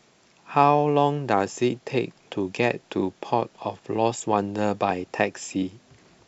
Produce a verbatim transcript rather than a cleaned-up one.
how long does it take to get to Port of Lost Wonder by taxi